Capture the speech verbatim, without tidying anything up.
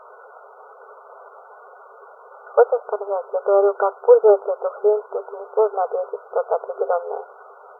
Хочешь понять, я говорю, как пользоваться эту хрень, тут несложно ответить что-то определенное.